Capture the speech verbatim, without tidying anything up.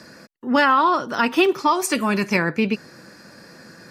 Well, I came close to going to therapy because